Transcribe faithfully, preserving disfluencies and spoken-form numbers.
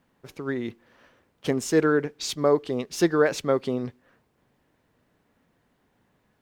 three considered smoking, cigarette smoking